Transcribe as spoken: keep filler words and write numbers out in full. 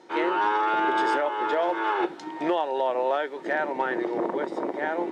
Get yourself the job. Not a lot of local cattle, mainly all western cattle.